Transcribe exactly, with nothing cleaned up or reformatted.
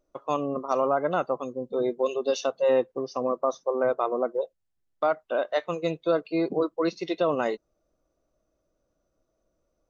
তখন ভালো লাগে না, তখন কিন্তু এই বন্ধুদের সাথে একটু সময় পাস করলে ভালো লাগে। বাট এখন কিন্তু আর কি ওই পরিস্থিতিটাও নাই।